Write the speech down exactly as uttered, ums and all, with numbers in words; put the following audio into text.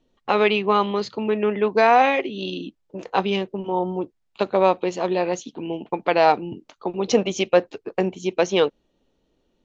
Averiguamos como en un lugar y había como, mu- tocaba pues hablar así como, como para, mm, con mucha anticipa- anticipación.